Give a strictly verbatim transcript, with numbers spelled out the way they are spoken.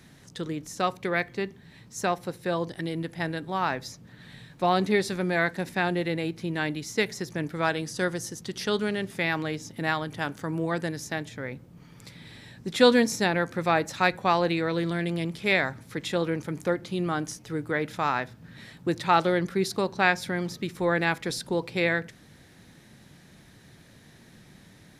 to lead self-directed, self-fulfilled, and independent lives. Volunteers of America, founded in eighteen ninety-six, has been providing services to children and families in Allentown for more than a century. The Children's Center provides high-quality early learning and care for children from thirteen months through grade five, with toddler and preschool classrooms, before and after school care,